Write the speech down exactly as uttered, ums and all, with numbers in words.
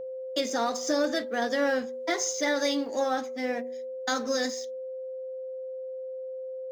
He is also the brother of best-selling author Douglas